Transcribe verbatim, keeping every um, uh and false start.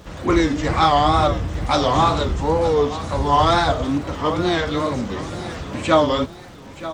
والانتحارات على هذا الفوز الرائع لمنتخبنا الأولمبي. إن شاء الله